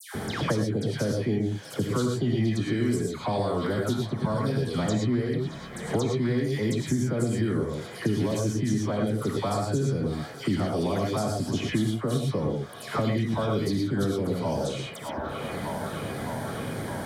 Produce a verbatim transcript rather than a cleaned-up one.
type of testing. The first thing you need to do is call our records department at nine two eight, four two eight, eight two seven zero. We'd love to see you sign up for classes, and we have a lot of classes to choose from, so come be part of Eastern Arizona College.